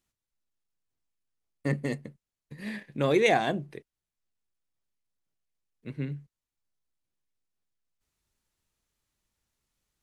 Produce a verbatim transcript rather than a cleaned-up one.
No, idea antes. Ujú.